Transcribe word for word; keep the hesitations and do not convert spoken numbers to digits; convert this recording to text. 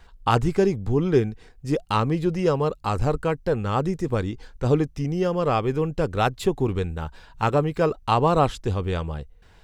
আধিকারিক বললেন যে আমি যদি আমার আধার কার্ডটা না দিতে পারি তাহলে তিনি আমার আবেদনটা গ্রাহ্য করবেন না। আগামীকাল আবার আসতে হবে আমায়।